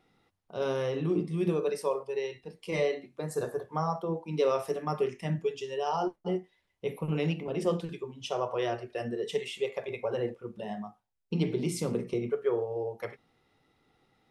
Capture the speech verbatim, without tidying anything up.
Eh, lui, lui doveva risolvere il perché il Big Bang si era fermato, quindi aveva fermato il tempo in generale e con un enigma risolto ricominciava poi a riprendere, cioè riuscivi a capire qual era il problema. Quindi è bellissimo perché eri proprio